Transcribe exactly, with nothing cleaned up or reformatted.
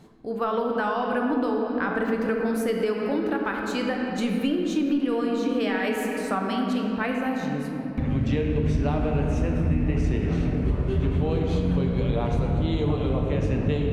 O valor da obra mudou. A Prefeitura concedeu contrapartida de vinte milhões de reais somente em paisagismo. O dinheiro que eu precisava era de cento e trinta e seis. Depois foi gasto aqui, eu, eu acrescentei